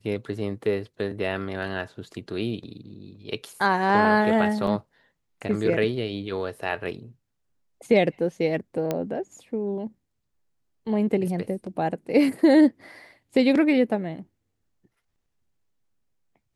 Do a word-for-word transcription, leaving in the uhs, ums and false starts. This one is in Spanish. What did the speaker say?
que el presidente después ya me van a sustituir y X con lo que Ah, pasó. sí, Cambio cierto. rey y ahí yo voy a estar rey. Cierto, cierto. That's true. Muy inteligente de Después. tu parte. Sí, yo creo que yo también.